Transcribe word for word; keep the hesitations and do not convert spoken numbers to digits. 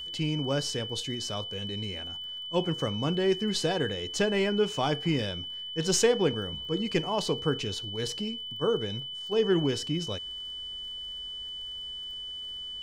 fifteen West Sample Street, South Bend, Indiana. Open from Monday through Saturday, ten a.m. to five p.m. It's a sampling room, but you can also purchase whiskey, bourbon, flavored whiskeys like